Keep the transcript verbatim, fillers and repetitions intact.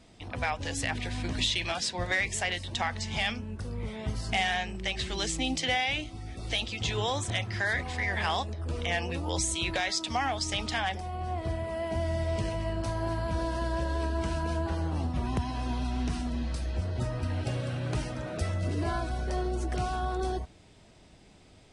about this after Fukushima, so we're very excited to talk to him. And thanks for listening today. Thank you, Jules and Kurt, for your help, and we will see you guys tomorrow, same time.